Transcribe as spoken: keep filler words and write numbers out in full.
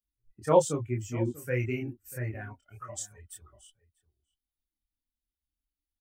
It also gives you fade in, fade out, and crossfade tools.